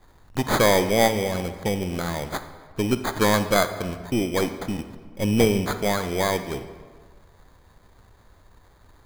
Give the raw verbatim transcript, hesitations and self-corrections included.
Dick saw a long line of foaming mouths, the lips drawn back from the cool white teeth, and names flying loudly.